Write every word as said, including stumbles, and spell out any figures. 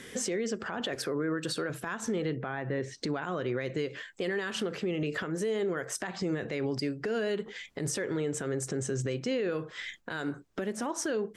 a series of projects where we were just sort of fascinated by this duality, right? The, the international community comes in, we're expecting that they will do good, and certainly in some instances they do. Um, but it's also